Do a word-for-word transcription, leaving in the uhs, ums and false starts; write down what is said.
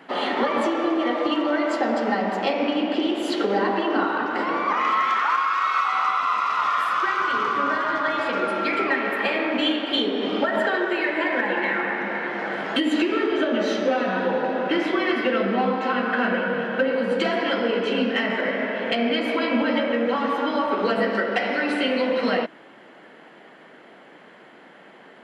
Let's see if we can get a few words from tonight's M V P, Scrappy Mock. Scrappy, congratulations. You're tonight's M V P. What's going through your head right now? This feeling is indescribable. This win has been a long time coming, but it was definitely a team effort. And this win wouldn't have been possible if it wasn't for every single play.